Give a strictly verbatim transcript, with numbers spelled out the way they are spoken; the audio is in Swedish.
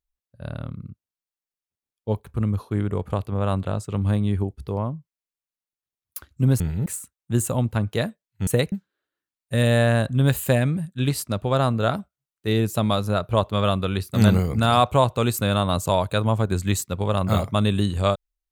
Um, och på nummer sju då prata med varandra, så de hänger ihop då. Nummer mm. sex, visa omtanke. Mm. Sex. Eh, nummer fem, lyssna på varandra. Det är samma så här, prata med varandra och lyssna. Men mm. när jag pratar och lyssnar är en annan sak. Att man faktiskt lyssnar på varandra. Ja. Att man är lyhörd.